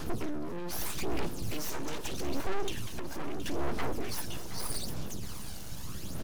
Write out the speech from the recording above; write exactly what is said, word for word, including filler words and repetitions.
The street is allegedly haunted according to local rescues.